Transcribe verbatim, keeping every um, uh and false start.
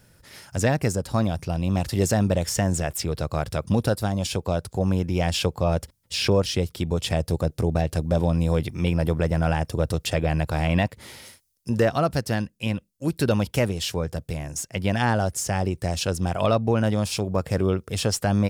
Az elkezdett hanyatlani, mert hogy az emberek szenzációt akartak, mutatványosokat, komédiásokat, sorsjegy kibocsátókat próbáltak bevonni, hogy még nagyobb legyen a látogatottsága ennek a helynek. De alapvetően én úgy tudom, hogy kevés volt a pénz. Egy ilyen állatszállítás az már alapból nagyon sokba kerül, és aztán még